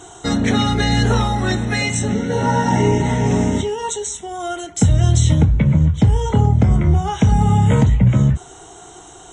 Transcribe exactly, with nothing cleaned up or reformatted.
Coming home with me tonight. You just want attention.